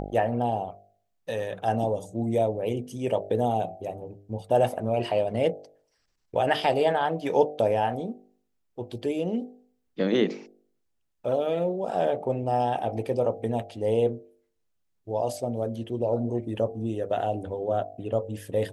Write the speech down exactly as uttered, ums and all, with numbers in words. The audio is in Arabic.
يعني أنا آه، أنا وأخويا وعيلتي ربنا يعني مختلف أنواع الحيوانات. وأنا حاليا عندي قطة، يعني قطتين. جميل. آه، وكنا قبل كده ربنا كلاب. وأصلا والدي طول عمره بيربي بقى اللي هو بيربي فراخ